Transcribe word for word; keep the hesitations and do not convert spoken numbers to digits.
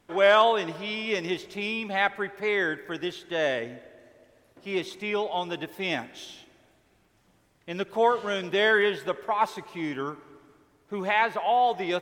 well and he and his team have prepared for this day, he is still on the defense. In the courtroom, there is the prosecutor who has all the